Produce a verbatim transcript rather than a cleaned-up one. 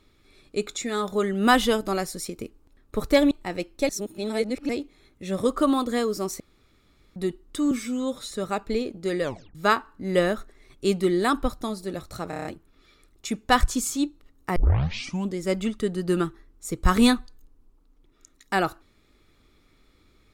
et que tu as un rôle majeur dans la société. Pour terminer avec quels sont les conseils, je recommanderais aux enseignants de toujours se rappeler de leur valeur et de l'importance de leur travail. Tu participes à l'éducation des adultes de demain. C'est pas rien. Alors,